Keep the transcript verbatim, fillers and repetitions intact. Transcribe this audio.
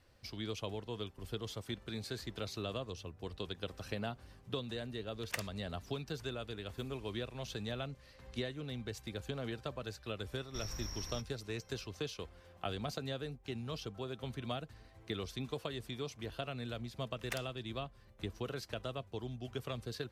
Subidos a bordo del crucero Safir Princess y trasladados al puerto de Cartagena, donde han llegado esta mañana. Fuentes de la delegación del Gobierno señalan que hay una investigación abierta para esclarecer las circunstancias de este suceso. Además, añaden que no se puede confirmar que los cinco fallecidos viajaran en la misma patera a la deriva que fue rescatada por un buque francés el